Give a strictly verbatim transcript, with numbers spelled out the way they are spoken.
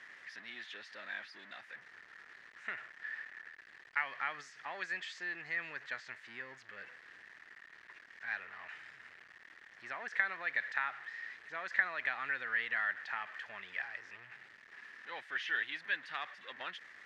and he's just done absolutely nothing. Hmm. I, I was always interested in him with Justin Fields, but I don't know. He's always kind of like a top, he's always kind of like a under the radar top twenty guy, isn't he? Oh, for sure. He's been top a bunch